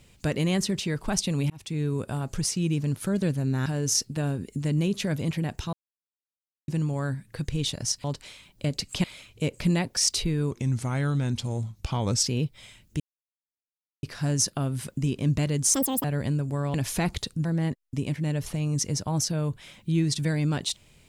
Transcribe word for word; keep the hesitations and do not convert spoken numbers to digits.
But in answer to your question, we have to uh, proceed even further than that, because the, the nature of internet policy is even more capacious. It, can, it connects to environmental policy because of the embedded sensors that are in the world and affect the environment. The Internet of Things is also used very much